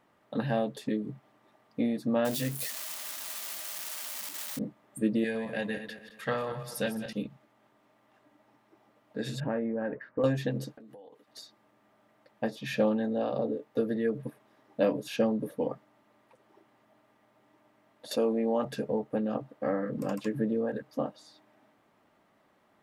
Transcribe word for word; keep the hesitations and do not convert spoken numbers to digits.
on how to use Magic Video Edit Pro seventeen. This is how you add explosions and bullets, as shown in the other the video that was shown before. So we want to open up our Magic Video Edit Plus.